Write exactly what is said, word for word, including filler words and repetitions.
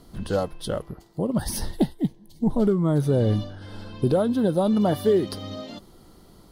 Jump, jump. What am I saying? What am I saying? The dungeon is under my feet.